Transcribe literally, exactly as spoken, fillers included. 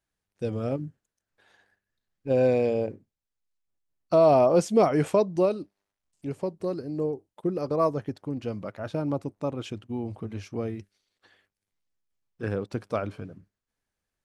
تمام. آه, آه اسمع، يفضل يفضل إنه كل أغراضك تكون جنبك عشان ما تضطرش تقوم كل شوي آه وتقطع الفيلم.